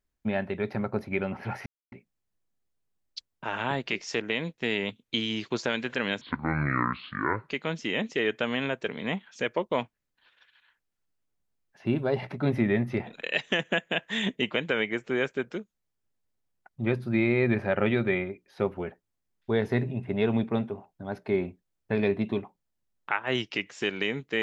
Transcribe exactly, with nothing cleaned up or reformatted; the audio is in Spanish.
Mi anterior chamba consiguieron otro asistente. Ay, qué excelente. Y justamente terminaste la universidad. Qué coincidencia, yo también la terminé hace poco. Sí, vaya, qué coincidencia. Y cuéntame, ¿qué estudiaste tú? Yo estudié desarrollo de software. Voy a ser ingeniero muy pronto, nada más que salga el título. Ay, qué excelente.